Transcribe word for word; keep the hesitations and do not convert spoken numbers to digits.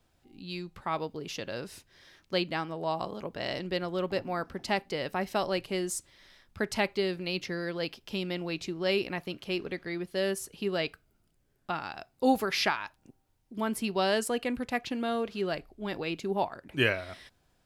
you probably should have laid down the law a little bit and been a little bit more protective. I felt like his protective nature like came in way too late, and I think Kate would agree with this. He like uh overshot. Once he was like in protection mode, he like went way too hard. Yeah.